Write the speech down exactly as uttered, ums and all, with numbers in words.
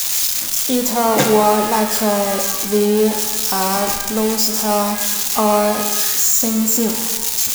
It was like we are lost or something.